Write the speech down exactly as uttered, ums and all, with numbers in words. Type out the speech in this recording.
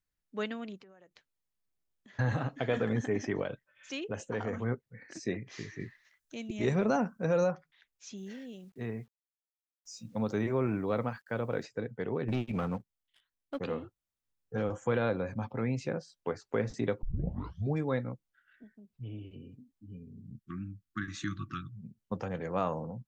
Bueno, bonito y barato. Acá también se dice igual. ¿Sí? Las tres Ah, es bueno. muy... Sí, sí, sí. Y es Genial. verdad, es verdad. Sí. Eh, sí, como te digo, el lugar más caro para visitar en Perú es Lima, ¿no? Ok. Pero, pero fuera de las demás provincias, pues puedes ir a muy bueno Ujú. y, y un precio total no tan elevado, ¿no?